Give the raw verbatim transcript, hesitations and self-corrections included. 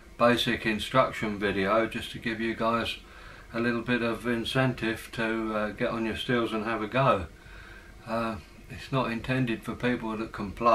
basic instruction video just to give you guys a little bit of incentive to uh, get on your stills and have a go. Uh, it's not intended for people that can play.